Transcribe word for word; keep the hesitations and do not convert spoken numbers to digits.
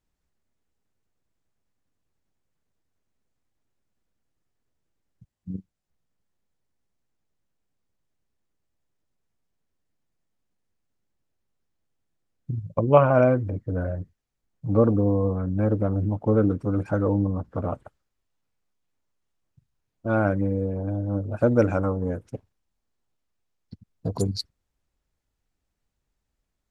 والله على قد كده يعني. برضه نرجع للمقولة اللي بتقول الحاجة أم من اخترعها. يعني آه، بحب الحلويات.